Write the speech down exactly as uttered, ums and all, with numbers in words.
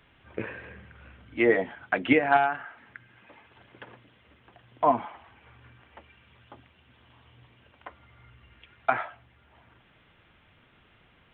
Yeah, I get high. Oh. Ah.